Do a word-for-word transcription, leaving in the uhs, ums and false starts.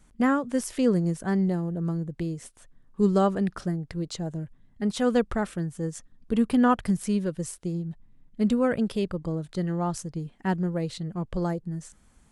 Now this feeling is unknown among the beasts, who love and cling to each other, and show their preferences, but who cannot conceive of esteem, and who are incapable of generosity, admiration, or politeness.